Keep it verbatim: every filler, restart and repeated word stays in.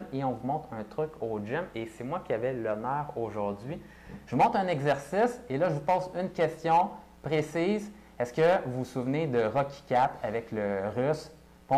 et on vous montre un truc au gym et c'est moi qui avais l'honneur aujourd'hui. Je vous montre un exercice et là, je vous pose une question précise. Est-ce que vous vous souvenez de Rocky quatre avec le Russe?